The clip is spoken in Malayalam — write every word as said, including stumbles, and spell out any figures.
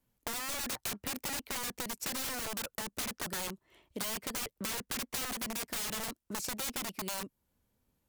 നിങ്ങളുടെ അഭ്യർത്ഥനയ്ക്കുള്ള തിരിച്ചറിയൽ നമ്പർ ഉൾപ്പെടുത്തുകയും രേഖകൾ വെളിപ്പെടുത്തേണ്ടതിന്റെ കാരണം വിശദീകരിക്കുകയും